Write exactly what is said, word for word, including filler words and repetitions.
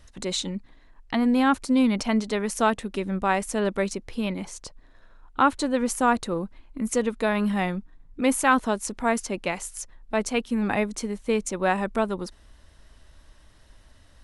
expedition, and in the afternoon attended a recital given by a celebrated pianist. After the recital, instead of going home, Miss Southard surprised her guests by taking them over to the theatre where her brother was